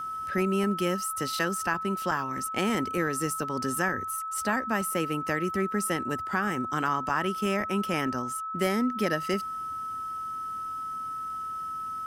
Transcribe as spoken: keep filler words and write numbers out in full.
Premium gifts to show-stopping flowers and irresistible desserts. Start by saving thirty-three percent with Prime on all body care and candles. Then get a fifty